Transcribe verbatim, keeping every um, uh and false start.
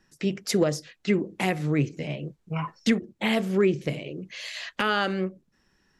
speak to us through everything, yes. through everything. Um,